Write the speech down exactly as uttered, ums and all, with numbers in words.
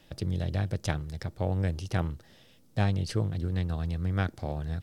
อาจจะมีรายได้ประจำนะครับเพราะว่าเงินที่ทำได้ในช่วงอายุน้อยๆเนี่ยไม่มากพอนะ